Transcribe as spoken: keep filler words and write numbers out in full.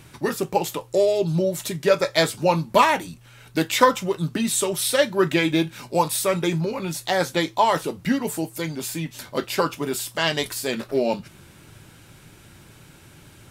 We're supposed to all move together as one body. The church wouldn't be so segregated on Sunday mornings as they are. It's a beautiful thing to see a church with Hispanics and um,